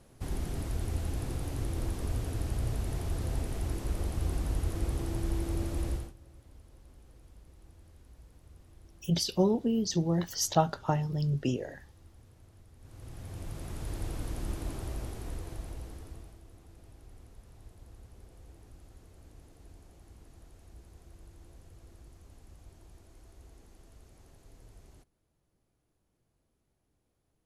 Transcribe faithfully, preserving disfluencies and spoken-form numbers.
It's always worth stockpiling beer.